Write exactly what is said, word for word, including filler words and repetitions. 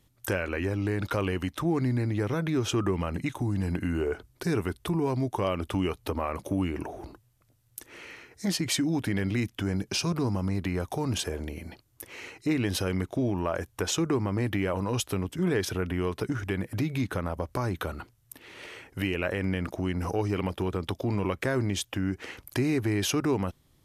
Täällä jälleen Kalevi Tuoninen ja Radio Sodoman ikuinen yö. Tervetuloa mukaan tuijottamaan kuiluun. Ensiksi uutinen liittyen Sodoma Media-konserniin. Eilen saimme kuulla, että Sodoma Media on ostanut Yleisradiolta yhden digikanavapaikan. Vielä ennen kuin ohjelmatuotanto kunnolla käynnistyy, T V Sodoma